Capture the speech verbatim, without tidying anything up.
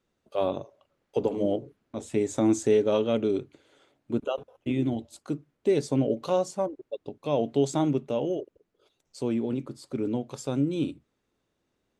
が子供が生産性が上がる豚っていうのを作って、そのお母さん豚とかお父さん豚をそういうお肉作る農家さんに